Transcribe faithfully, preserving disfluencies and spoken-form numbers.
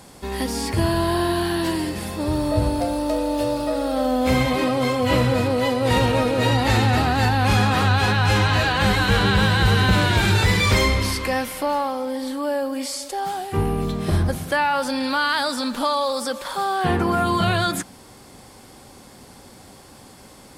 Skyfall is where we start, a thousand miles and poles apart, where worlds